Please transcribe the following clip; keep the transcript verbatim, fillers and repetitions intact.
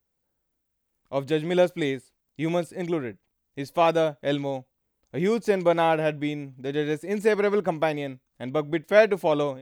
of Judge Miller's plays, humans included. His father, Elmo, a huge Saint Bernard, had been the judge's inseparable companion, and Buck bid fair to follow